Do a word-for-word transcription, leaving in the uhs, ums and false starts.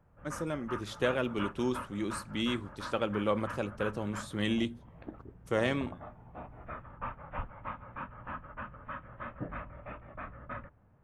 مثلا بتشتغل بلوتوث ويو اس بي، وبتشتغل باللي هو المدخل التلاتة ونص ملي، فاهم؟